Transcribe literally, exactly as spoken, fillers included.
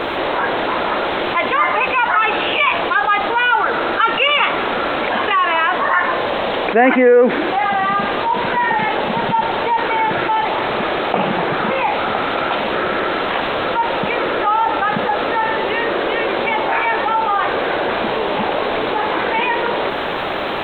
Thank you.